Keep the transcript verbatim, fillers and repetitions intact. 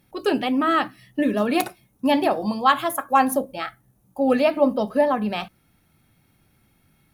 กูตื่นเต้นมากหรือเราเรียกงั้นเดี๋ยวมึงว่าถ้าสักวันศุกร์เนี่ยกูเรียกรวมตัวเพื่อนเราดีไหม